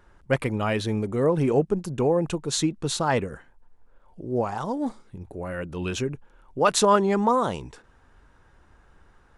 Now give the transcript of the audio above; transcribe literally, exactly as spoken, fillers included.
Recognizing the girl, he opened the door and took a seat beside her. "Well," inquired the lizard, "what's on your mind?"